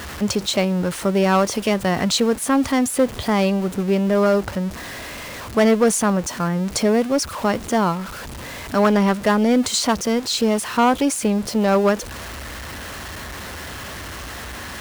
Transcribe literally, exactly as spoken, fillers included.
antechamber for the hour together, and she would sometimes sit playing with the window open when it was summertime, till it was quite dark. And when I have gone in to shut it, she has hardly seemed to know what